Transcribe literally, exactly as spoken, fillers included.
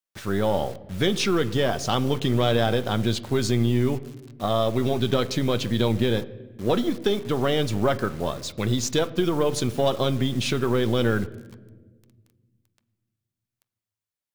Montreal. Venture a guess. I'm looking right at it. I'm just quizzing you. Uh, we won't deduct too much if you don't get it. What do you think Duran's record was when he stepped through the ropes and fought unbeaten Sugar Ray Leonard